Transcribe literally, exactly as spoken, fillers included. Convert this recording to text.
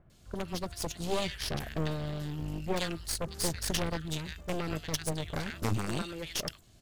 chyba chyba coś jeszcze, yy, biorąc od tego rodzina, bo mamy każdego jutra, mhm. mamy jeszcze